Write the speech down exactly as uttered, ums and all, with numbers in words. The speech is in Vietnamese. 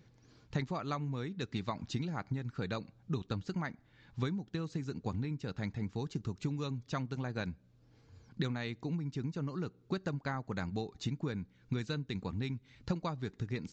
Thành phố Hạ Long mới được kỳ vọng chính là hạt nhân khởi động đủ tầm sức mạnh với mục tiêu xây dựng Quảng Ninh trở thành thành phố trực thuộc Trung ương trong tương lai gần. Điều này cũng minh chứng cho nỗ lực, quyết tâm cao của Đảng bộ, chính quyền, người dân tỉnh Quảng Ninh thông qua việc thực hiện